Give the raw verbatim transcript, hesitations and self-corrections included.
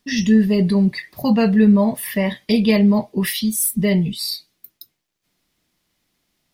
devait donc probablement faire également office d'anus.